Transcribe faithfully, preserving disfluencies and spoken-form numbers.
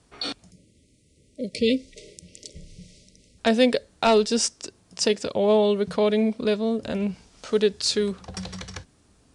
Okay. I think I'll just take the overall recording level and put it to